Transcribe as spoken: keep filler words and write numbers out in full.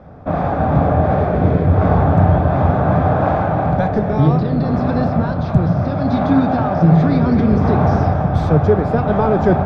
The attendance for this match was seventy-two thousand three hundred six. So Jim, is that the manager